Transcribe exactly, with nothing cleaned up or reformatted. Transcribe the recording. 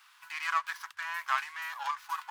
interior आप देख सकते हैं गाड़ी में ऑल फोर